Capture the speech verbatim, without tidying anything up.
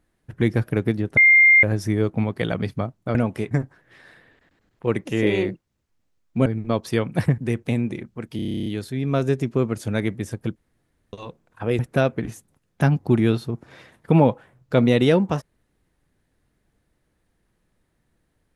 explicas, creo que yo también ha sido como que la misma. Bueno, aunque, porque, Sí, bueno, misma opción, depende, porque yo soy más de tipo de persona que piensa que el pasado, a ver, está, pero es tan curioso. Es como, cambiaría un pasado